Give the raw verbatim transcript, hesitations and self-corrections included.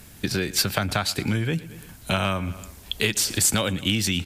It's a, it's a fantastic movie. Um, it's it's not an easy